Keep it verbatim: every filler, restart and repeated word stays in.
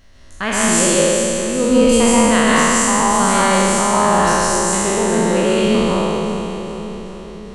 I see it. You'll be a second best. All eyes, all eyes, the woman waiting home.